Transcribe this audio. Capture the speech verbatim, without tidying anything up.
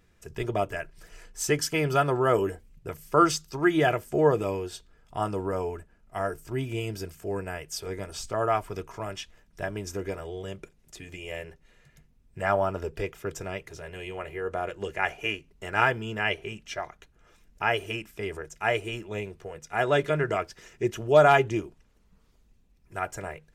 So think about that. Six games on the road. The first three out of four of those on the road are three games and four nights. So they're going to start off with a crunch. That means they're going to limp to the end. Now on to the pick for tonight, because I know you want to hear about it. Look, I hate, and I mean I hate chalk. I hate favorites. I hate laying points. I like underdogs. It's what I do. Not tonight.